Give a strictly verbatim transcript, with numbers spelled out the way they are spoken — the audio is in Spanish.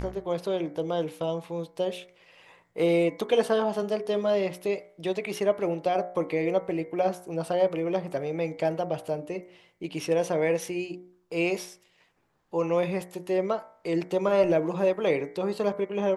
bastante con esto del tema del fan footage. Eh, tú que le sabes bastante al tema de este, yo te quisiera preguntar, porque hay una película, una saga de películas que también me encantan bastante y quisiera saber si es o no es este tema, el tema de la bruja de Blair. ¿Tú has visto las películas de